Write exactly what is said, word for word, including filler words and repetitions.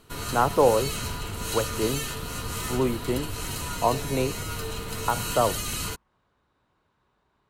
Nad oes, wedyn, flwyddyn, ond nid ardal.